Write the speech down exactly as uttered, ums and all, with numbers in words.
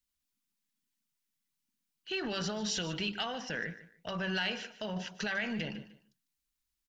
He was also the author of a Life of Clarendon.